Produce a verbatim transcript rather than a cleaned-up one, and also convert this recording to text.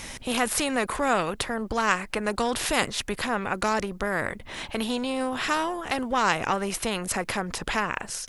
He had seen the crow turn black and the goldfinch become a gaudy bird, and he knew how and why all these things had come to pass.